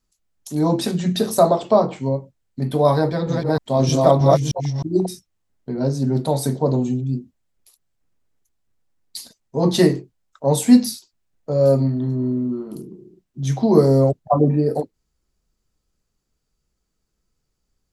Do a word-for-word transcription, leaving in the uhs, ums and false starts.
Et au pire du pire, ça marche pas, tu vois. Mais tu n'auras rien perdu. Tu auras juste perdu juste du limite. Mais vas-y, le temps, c'est quoi dans une vie? Ok. Ensuite, euh, du coup, euh, on parlait des- on-